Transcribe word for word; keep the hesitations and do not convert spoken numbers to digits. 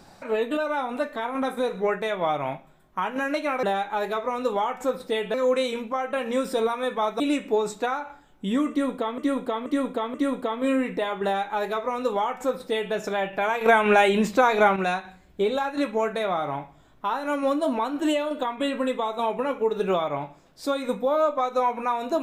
ரெகுலராக வந்து current affair போட்டே வரோம். அன்னன்னைக்கு நடக்கல. அதுக்கப்புறம் வந்து வாட்ஸ்அப் ஸ்டேட்டஸ் உடைய இம்பார்ட்டன்ட் நியூஸ் எல்லாமே பார்த்தோம். டெய்லி போஸ்ட்டாக யூடியூப் கம்யூடியூப் கம்யூடியூப் கம்யூடியூப் கம்யூனிட்டி டேப்பில், அதுக்கப்புறம் வந்து வாட்ஸ்அப் ஸ்டேட்டஸில், டெலகிராமில், இன்ஸ்டாகிராமில் எல்லாத்துலேயும் போட்டே வரோம். அதை நம்ம வந்து மந்த்லியாகவும் கம்ப்ளீட் பண்ணி பார்த்தோம் அப்படின்னா கொடுத்துட்டு வரோம். ஸோ இது போக பார்த்தோம் அப்படின்னா வந்து